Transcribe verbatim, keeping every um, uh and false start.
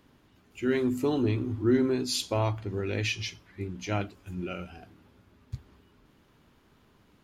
During filming, rumors sparked of a relationship between Judd and Lohan.